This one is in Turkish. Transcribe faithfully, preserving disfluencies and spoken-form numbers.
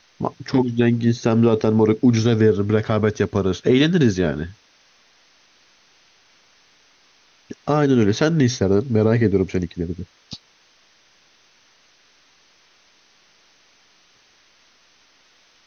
Ma- Çok zenginsem zaten moruk ucuza veririm, rekabet yaparız. Eğleniriz yani. Aynen öyle. Sen ne isterdin? Merak ediyorum seninkileri de.